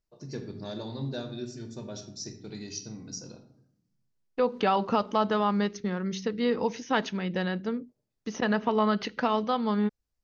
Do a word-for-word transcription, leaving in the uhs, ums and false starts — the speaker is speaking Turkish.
Avukatlık yapıyordun. Hala ona mı devam ediyorsun yoksa başka bir sektöre geçtin mi mesela? Yok ya avukatlığa devam etmiyorum. İşte bir ofis açmayı denedim. Bir sene falan açık kaldı ama